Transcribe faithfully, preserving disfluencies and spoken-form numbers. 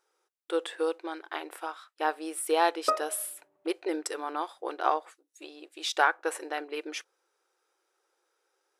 Dort hört man einfach, ja, wie sehr dich das mitnimmt immer noch und auch wie wie stark das in deinem Leben